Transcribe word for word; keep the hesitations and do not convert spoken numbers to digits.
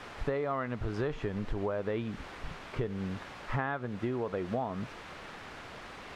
they are in a position to where they can have and do what they want,